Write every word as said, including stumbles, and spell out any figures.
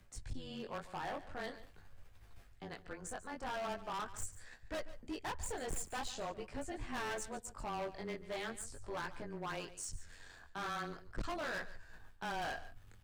P or File Print, and it brings up my dialog box. But the Epson is special because it has what's called an advanced black and white um, color uh,